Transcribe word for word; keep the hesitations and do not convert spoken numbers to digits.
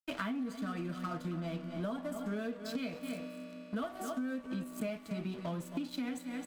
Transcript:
I'm going to show you how to make lotus fruit chips. Lotus fruit is said to be auspicious